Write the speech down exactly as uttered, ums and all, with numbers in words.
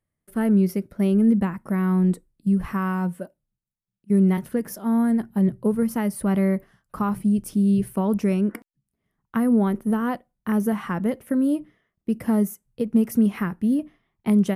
music playing in the background. You have your Netflix on, an oversized sweater, coffee, tea, fall drink. I want that as a habit for me because it makes me happy, and